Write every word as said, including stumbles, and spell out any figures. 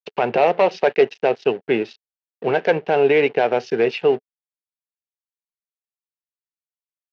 Espantada pel saqueig del seu pis, una cantant lírica decideix el